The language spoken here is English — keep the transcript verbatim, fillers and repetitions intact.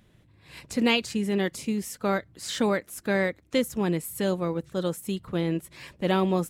Tonight she's in her two skirt, short skirt. This one is silver with little sequins that almost